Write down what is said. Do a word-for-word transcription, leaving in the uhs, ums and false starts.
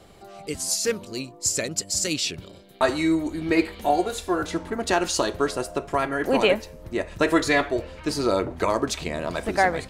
It's simply sensational. Uh, you, you make all this furniture pretty much out of cypress. That's the primary product. We do. Yeah. Like, for example, this is a garbage can. I might it's put a garbage this